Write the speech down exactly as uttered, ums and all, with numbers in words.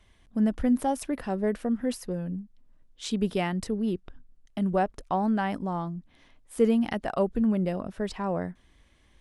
When the princess recovered from her swoon, she began to weep, and wept all night long, sitting at the open window of her tower.